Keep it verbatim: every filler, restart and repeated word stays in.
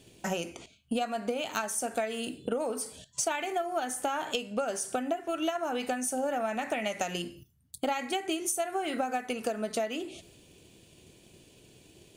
आहेत. यामध्ये आज सकाळी रोज साडेनऊ वाजता एक बस पंढरपूरला भाविकांसह रवाना करण्यात आली. राज्यातील सर्व विभागातील कर्मचारी